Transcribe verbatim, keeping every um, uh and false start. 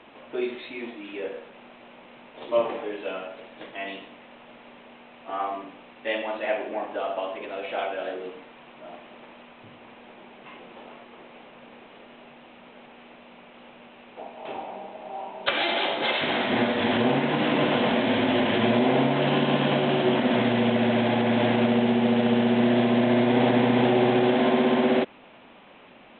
Please excuse the uh, smoke if there's uh, any. Um, then once I have it warmed up, I'll take another shot of it. I will.